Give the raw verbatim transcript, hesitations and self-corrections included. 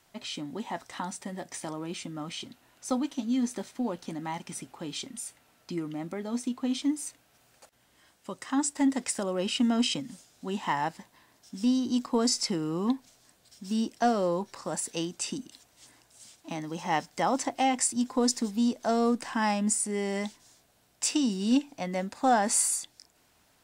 direction, we have constant acceleration motion, so we can use the four kinematics equations. Do you remember those equations? For constant acceleration motion, we have v equals to vo plus at. And we have delta x equals to vo times uh, t, and then plus